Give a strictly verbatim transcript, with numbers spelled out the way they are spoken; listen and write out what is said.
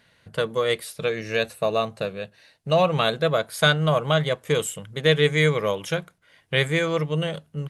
Tabii bu ekstra ücret falan tabii. Normalde bak sen normal yapıyorsun. Bir de reviewer olacak. Reviewer bunu